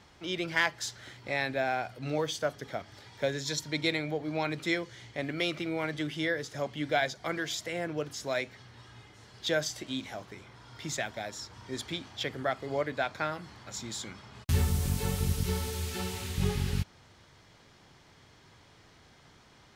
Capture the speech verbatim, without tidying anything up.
eating hacks, and uh, more stuff to come, because it's just the beginning of what we want to do. And the main thing we want to do here is to help you guys understand what it's like just to eat healthy. Peace out, guys. This is Pete, chicken broccoli water dot com. I'll see you soon.